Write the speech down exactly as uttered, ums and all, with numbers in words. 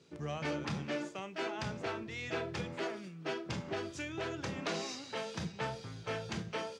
Brother, sometimes I need a good friend to lean on.